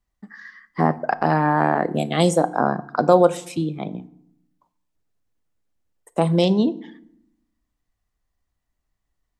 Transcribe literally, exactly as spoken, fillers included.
هبقى يعني عايزة أ- أدور فيها يعني. فاهماني؟